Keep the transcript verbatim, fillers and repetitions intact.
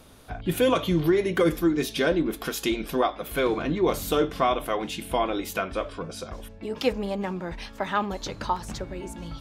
You feel like you really go through this journey with Christine throughout the film, and you are so proud of her when she finally stands up for herself. You give me a number for how much it costs to raise me.